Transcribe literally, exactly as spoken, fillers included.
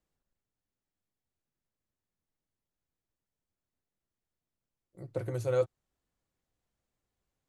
Perché mi sono...